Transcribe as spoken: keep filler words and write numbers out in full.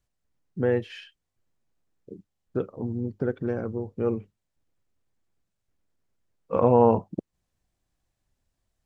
ماشي. لا، قلت لك لاعب أهو. يلا. اه.